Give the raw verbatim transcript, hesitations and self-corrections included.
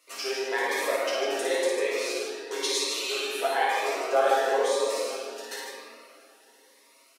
during manufacturing database, which is key for accurate diagnosis.